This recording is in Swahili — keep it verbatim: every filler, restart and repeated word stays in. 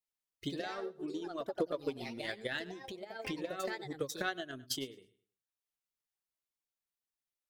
Pilau hulimwa kutoka kwenye mmea gani? Pilau hutokana na mchele.